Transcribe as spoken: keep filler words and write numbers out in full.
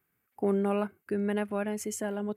kunnolla kymmenen vuoden sisällä, mutta